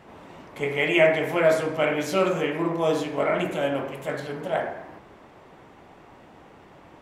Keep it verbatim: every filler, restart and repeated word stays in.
que querían que fuera supervisor del grupo de psicoanalistas del Hospital Central.